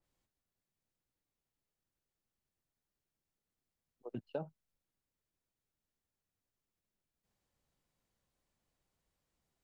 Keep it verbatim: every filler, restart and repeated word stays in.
बहुत अच्छा।